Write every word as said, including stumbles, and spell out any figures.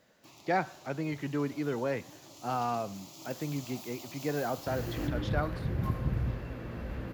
Yeah, I think you could do it either way. Um, I think you get if you get it outside of two touchdowns